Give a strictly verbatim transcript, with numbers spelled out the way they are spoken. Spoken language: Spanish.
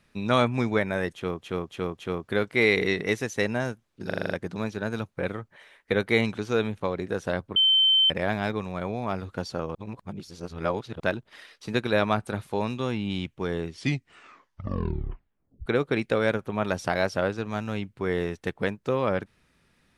No, es muy buena, de hecho, cho, cho, cho. Creo que esa escena, la, la que tú mencionas de los perros, creo que es incluso de mis favoritas, ¿sabes? Porque agregan algo nuevo a los cazadores, como cuando dices a su voz y tal. Siento que le da más trasfondo y pues sí, creo que ahorita voy a retomar la saga, ¿sabes, hermano? Y pues te cuento, a ver.